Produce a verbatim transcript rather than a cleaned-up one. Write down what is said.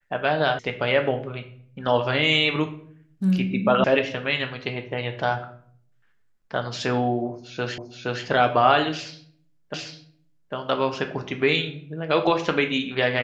É verdade. Esse tempo aí é bom pra vir em novembro, que tipo, as Uhum. férias também, né? Muita gente ainda tá, tá no seu, seus, seus trabalhos. Então dá pra você curtir bem. Bem legal. Eu gosto também de viajar